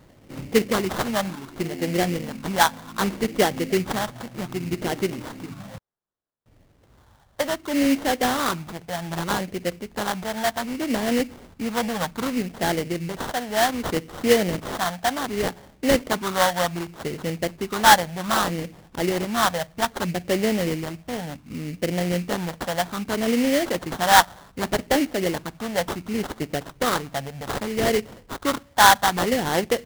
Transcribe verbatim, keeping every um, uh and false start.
perché alle sue angustie ne tendrán energía a especial de pensarse y appendicate rischi. Ed è cominciata anche per andare avanti per tutta la giornata di domani il raduno provinciale dei bersaglieri sezione Santa Maria nel capoluogo abruzzese, in particolare domani alle ore nove a Piazza Battaglione degli Alpini, per meglio intenderci alla Fontana Luminese, ci sarà la partenza della pattuglia ciclistica storica dei bersaglieri scortata dalle aite